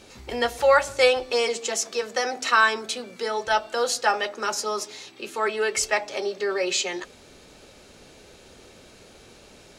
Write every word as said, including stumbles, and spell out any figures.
And the fourth thing is just give them time to build up those stomach muscles before you expect any duration.